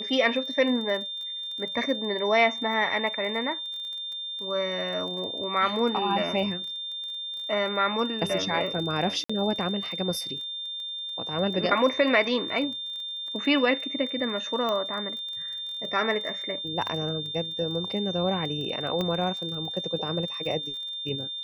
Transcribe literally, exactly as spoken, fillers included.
في انا شفت فيلم متاخد من روايه اسمها انا كارينانا و... و... ومعمول اه عارفاها آه، معمول بس مش عارفة ما اعرفش ان هو اتعمل حاجة مصري هو اتعمل بجد. معمول فيلم قديم، ايوه. وفي روايات كتيره كده مشهوره اتعملت اتعملت افلام. لا انا بجد ممكن ادور عليه، انا اول مرة اعرف انها ممكن تكون اتعملت حاجة قديمة.